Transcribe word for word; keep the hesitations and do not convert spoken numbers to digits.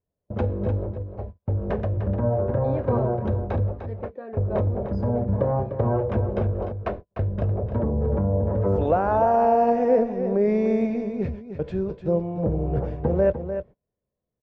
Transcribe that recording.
Irobe, répéta le baron en se mettant à rire. Fly me to the moon and let, let